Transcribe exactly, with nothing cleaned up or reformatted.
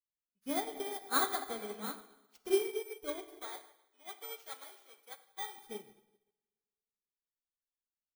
યંત્ર આ નકલોમાં સ્ક્રીનની ટોચ પર મોટો સમય સૂચક હોય છે.